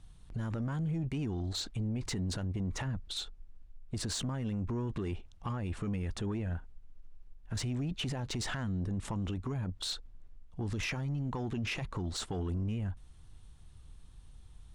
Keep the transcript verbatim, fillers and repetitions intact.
Now the man who deals in mittens and in tabs is a smiling broadly, eye from ear to ear, as he reaches out his hand and fondly grabs all the shining golden shekels falling near.